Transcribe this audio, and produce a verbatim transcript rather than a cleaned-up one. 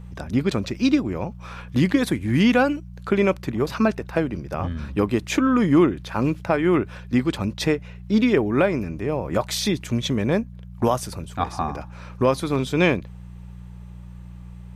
리그 전체 일 위고요. 리그에서 유일한 클린업 트리오 삼 할 때 타율입니다. 음. 여기에 출루율, 장타율, 리그 전체 일 위에 올라 있는데요. 역시 중심에는 로하스 선수가 아하. 있습니다. 로하스 선수는